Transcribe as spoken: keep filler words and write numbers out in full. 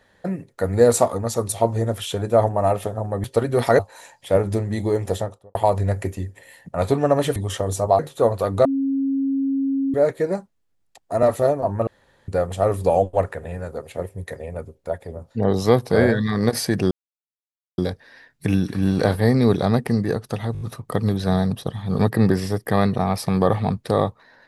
كان ليا صح مثلا صحاب هنا في الشاليه ده، هم انا عارف ان هم بيفترضوا حاجات، مش عارف دول بيجوا امتى عشان كنت بروح اقعد هناك كتير. انا طول ما انا ماشي في شهر سبعه بتبقى متأجرة بقى كده، انا فاهم عمال، ده مش عارف، ده عمر كان هنا، ده مش عارف مين كان هنا، ده بتاع كده. بالظبط، ايه فاهم. انا عن نفسي ال... ال... الاغاني والاماكن دي اكتر حاجه بتفكرني بزمان بصراحه. الاماكن بالذات كمان، انا اصلا بروح منطقه